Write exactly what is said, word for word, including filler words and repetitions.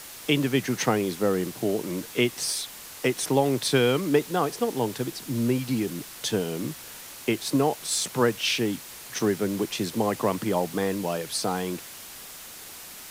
individual training is very important. It's it's long term. No, it's not long term. It's medium term. It's not spreadsheet driven, which is my grumpy old man way of saying